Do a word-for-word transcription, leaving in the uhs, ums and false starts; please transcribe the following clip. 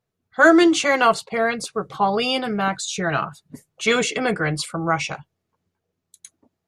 Herman Chernoff's parents were Pauline and Max Chernoff, Jewish immigrants from Russia.